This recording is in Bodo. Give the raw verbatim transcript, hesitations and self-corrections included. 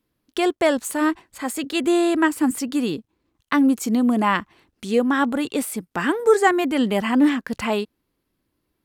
केल फेल्प्सआ सासे गेदेमा सानस्रिगिरि। आं मिथिनो मोना बियो माब्रै एसेबां बुरजा मेडेल देरहानो हाखोथाय!